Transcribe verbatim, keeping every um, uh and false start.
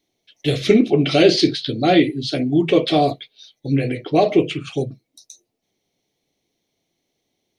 Der fünfunddreißigste Mai ist ein guter Tag, um den Äquator zu schrubben.